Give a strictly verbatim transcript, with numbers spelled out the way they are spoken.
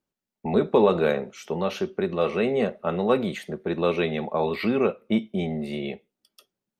Мы полагаем, что наши предложения аналогичны предложениям Алжира и Индии.